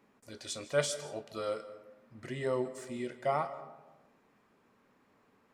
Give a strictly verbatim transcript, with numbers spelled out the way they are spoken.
Dit is een test op de Brio vier K.